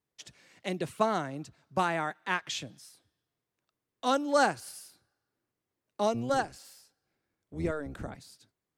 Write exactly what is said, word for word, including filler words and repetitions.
and defined by our actions. Unless, unless we are in Christ.